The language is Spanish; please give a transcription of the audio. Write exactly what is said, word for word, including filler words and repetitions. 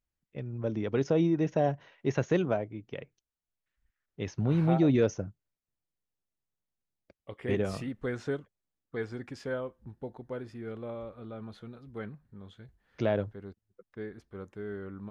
en Valdivia. Por eso hay de esa, esa selva que, que hay. Es muy, muy Ajá, lluviosa. ok, Pero sí, puede ser. Puede ser que sea un poco parecido a la, a la Amazonas. Bueno, no sé. claro, Pero espérate, espérate, veo el